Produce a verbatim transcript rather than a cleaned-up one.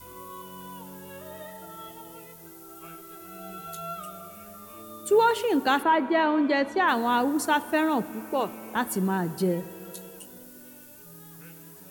Túwó shinkafa jẹ́ oúnjẹ tí àwọn Haúsá fẹ́ràn púpọ̀ láti máa jẹ.